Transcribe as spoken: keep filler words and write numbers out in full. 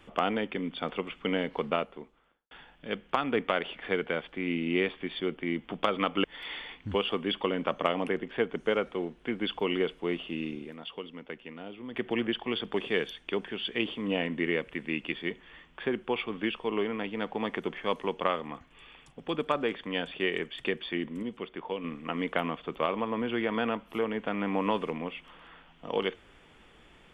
πάνε και με τους ανθρώπους που είναι κοντά του. Ε, πάντα υπάρχει, ξέρετε, αυτή η αίσθηση ότι που πας να βλέπεις πόσο δύσκολα είναι τα πράγματα, γιατί ξέρετε, πέρα το τι δυσκολίες που έχει η ενασχόληση με τα κοινά, ζούμε και πολύ δύσκολες εποχές. Και όποιος έχει μια εμπειρία από τη διοίκηση, ξέρει πόσο δύσκολο είναι να γίνει ακόμα και το πιο απλό πράγμα. Οπότε πάντα έχεις μια σκέψη, μήπως τυχόν να μην κάνω αυτό το άλμα. Νομίζω για μένα πλέον ήταν μονόδρομος όλη αυτή